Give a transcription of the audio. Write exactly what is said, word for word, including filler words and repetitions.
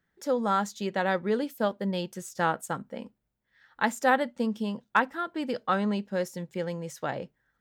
Till last year that I really felt the need to start something. I started thinking, I can't be the only person feeling this way.